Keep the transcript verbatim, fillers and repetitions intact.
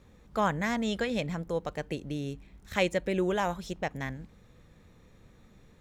ก่อนหน้านี้ก็เห็นทำตัวปกติดีใครจะไปรู้เราเขาคิดแบบนั้น